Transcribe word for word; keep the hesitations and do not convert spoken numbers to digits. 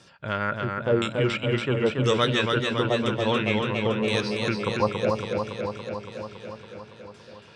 Już już już budowanie wolniej jest tylko